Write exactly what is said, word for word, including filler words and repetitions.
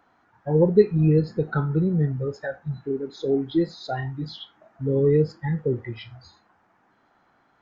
Over the years, the company members have included soldiers, scientists, lawyers and politicians.